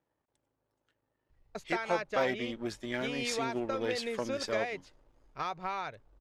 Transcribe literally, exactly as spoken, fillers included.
Hip Hop Baby was the only single released from this album. आभार